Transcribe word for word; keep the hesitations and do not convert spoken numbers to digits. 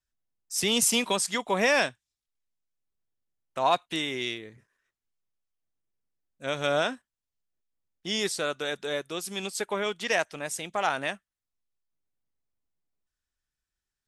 Sim, sim, conseguiu correr? Top! Aham. Isso, era do- é, é doze minutos você correu direto, né? Sem parar, né?